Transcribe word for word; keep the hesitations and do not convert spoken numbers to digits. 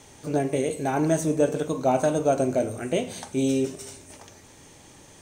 ఉందంటే non maths విద్యార్థులకు ఘాతాలు ఘాతాంకాలు అంటే ఈ